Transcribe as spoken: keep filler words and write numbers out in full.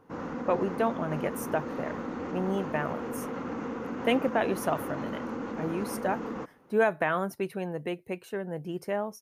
But we don't want to get stuck there. We need balance. Think about yourself for a minute. Are you stuck? Do you have balance between the big picture and the details?